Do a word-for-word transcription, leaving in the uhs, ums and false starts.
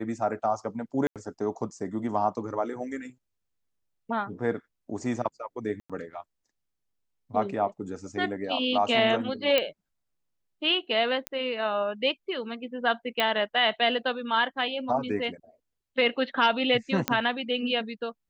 भी सारे टास्क अपने पूरे कर सकते हो खुद से, क्योंकि वहां तो घर वाले होंगे नहीं, तो हाँ फिर उसी हिसाब से आपको देखना पड़ेगा। बाकी ठीक है। आपको जैसे सही तो लगे आप ठीक क्लासरूम है ज्वाइन कर लो। मुझे, ठीक है वैसे अ, देखती हूँ मैं किस हिसाब से क्या रहता है। पहले तो अभी मार खाई है हाँ मम्मी देख से, लेना। फिर कुछ खा भी लेती हूँ, खाना भी देंगी अभी तो।